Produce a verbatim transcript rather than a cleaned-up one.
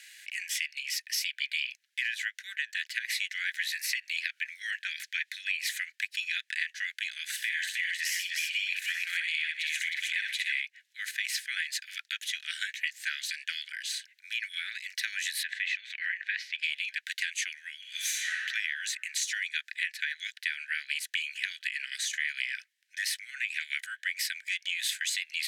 in Sydney's C B D. It is reported that taxi drivers in Sydney have been warned off by police from picking up and dropping off fares near the C B D from nine a.m. to three p.m. today, or face fines of up to one hundred thousand dollars. Meanwhile, intelligence officials are investigating the potential role of foreign players in stirring up anti-lockdown rallies being held in Australia. This morning, however, brings some good news for Sydney's